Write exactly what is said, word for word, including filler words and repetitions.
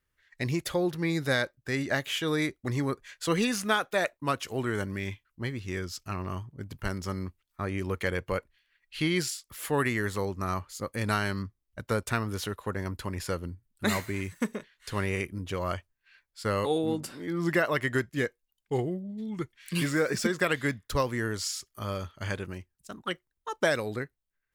And he told me that they actually, when he was, so he's not that much older than me. Maybe he is. I don't know. It depends on how you look at it. But he's forty years old now. So, and I'm, at the time of this recording, I'm twenty-seven. And I'll be twenty-eight in July. So old. He's got like a good, yeah, old. He's got, so he's got a good twelve years uh, ahead of me. So I'm like, not that older.